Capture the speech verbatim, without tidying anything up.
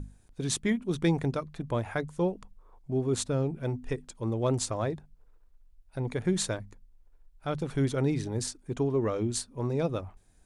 The dispute was being conducted by Hagthorpe, Wolverstone and Pitt on the one side, and Cahusac, out of whose uneasiness it all arose, on the other.